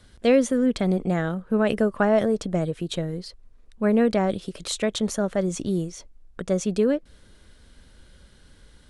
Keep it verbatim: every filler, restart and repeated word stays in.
There is the lieutenant now, who might go quietly to bed if he chose, where no doubt he could stretch himself at his ease, but does he do it?